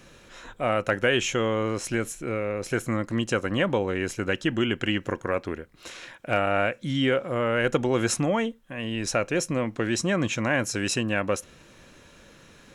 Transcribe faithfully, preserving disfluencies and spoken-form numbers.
Тогда еще след... Следственного комитета не было, и следаки были при прокуратуре. И это было весной, и, соответственно, по весне начинается весеннее обострение.